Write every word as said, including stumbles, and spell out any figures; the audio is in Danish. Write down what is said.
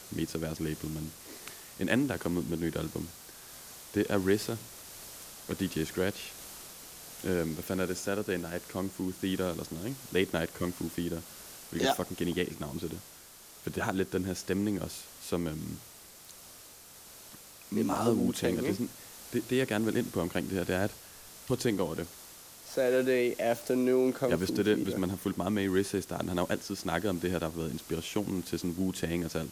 Metaverse label, men en anden, der er kommet ud med et nyt album, det er R Z A og D J Scratch. Øhm, hvad fanden er det? Saturday Night Kung Fu Theater eller sådan noget, ikke? Late Night Kung Fu Theater. Hvilket ja. fucking genialt navn til det. For det har lidt den her stemning også, som øhm, det er meget Wu-Tang. Det, er sådan, det, det jeg gerne vil ind på omkring det her, det er at prøv at tænke over det. Saturday Afternoon Kung Fu. Ja, hvis, det det, hvis man har fulgt meget med i R Z A i starten, han har jo altid snakket om det her, der har været inspirationen til sådan Wu-Tang og alt.